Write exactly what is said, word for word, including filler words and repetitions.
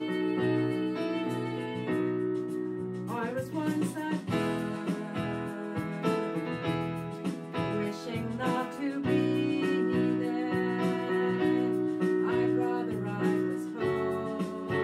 I was once a girl, wishing not to be there. I'd rather I was home.